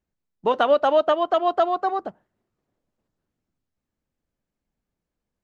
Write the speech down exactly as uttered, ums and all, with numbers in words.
Bota, bota, bota, bota, bota, bota, bota.